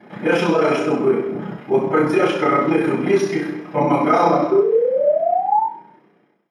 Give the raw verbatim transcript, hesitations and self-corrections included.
Я желаю, чтобы вот поддержка родных и близких помогала